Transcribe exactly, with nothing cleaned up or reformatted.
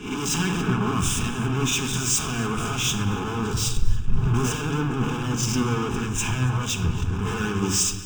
It is likely enough that wishes to inspire reflection in the oldest, was evident in Bennett's dealing with an entire regiment, at the very least.